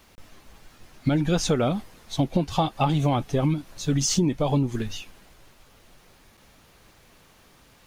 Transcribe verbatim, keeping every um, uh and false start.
Malgré cela, son contrat arrivant à terme, celui-ci n'est pas renouvelé.